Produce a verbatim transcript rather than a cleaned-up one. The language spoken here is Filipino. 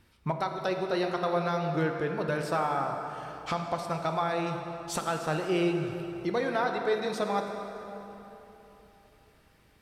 Magkagutay-gutay ang katawan ng girlfriend mo dahil sa hampas ng kamay, sakal sa leeg. Iba yun ha, depende yun sa mga